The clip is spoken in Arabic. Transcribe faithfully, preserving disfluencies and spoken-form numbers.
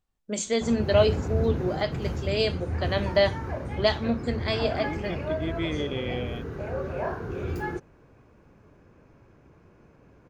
مش لازم دراي فود واكل كلاب والكلام ده. لا، ممكن اي اكل. ممكن تجيبي